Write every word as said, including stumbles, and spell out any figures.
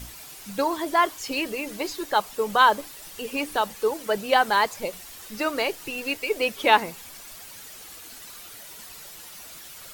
ਦੋ ਹਜ਼ਾਰ ਛੇ ਦੇ ਵਿਸ਼ਵ ਕੱਪ ਤੋਂ ਬਾਅਦ ਇਹ ਸਭ ਤੋਂ ਵਧੀਆ ਮੈਚ ਹੈ ਜੋ ਮੈਂ ਟੀਵੀ 'ਤੇ ਦੇਖਿਆ ਹੈ।